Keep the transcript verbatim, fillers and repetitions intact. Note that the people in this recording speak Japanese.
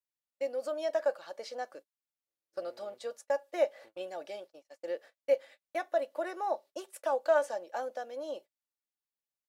で望みは高く果てしなく、そのトンチを使ってみんなを元気にさせる。でやっぱりこれもいつかお母さんに会うために